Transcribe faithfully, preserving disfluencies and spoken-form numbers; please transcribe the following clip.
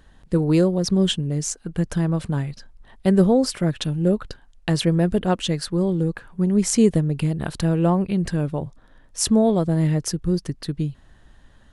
The wheel was motionless at that time of night, and the whole structure looked as remembered objects will look when we see them again after a long interval, smaller than I had supposed it to be.